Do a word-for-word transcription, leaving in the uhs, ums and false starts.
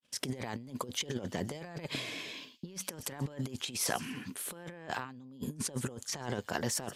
Deschiderea negocierilor de aderare este o treabă decisă, fără a numi însă vreo țară care s-ar